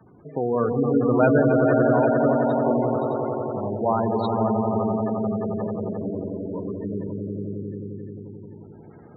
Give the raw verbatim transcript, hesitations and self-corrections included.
For Hebrews eleven, I would also explain why this morning